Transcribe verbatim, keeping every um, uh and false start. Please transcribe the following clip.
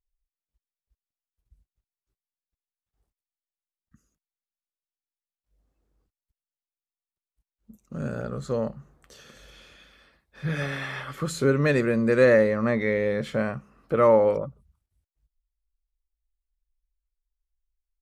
Eh, lo so. Eh, forse per me li prenderei, non è che, cioè, però